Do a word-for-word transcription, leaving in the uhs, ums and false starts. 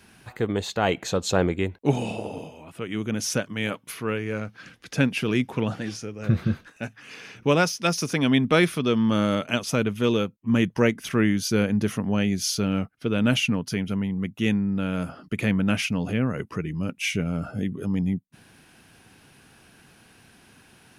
Lack of mistakes, I'd say McGinn. Oh, I thought you were going to set me up for a uh, potential equaliser there. Well, that's that's the thing. I mean, both of them uh, outside of Villa made breakthroughs uh, in different ways uh, for their national teams. I mean, McGinn uh, became a national hero pretty much. Uh, he, I mean, he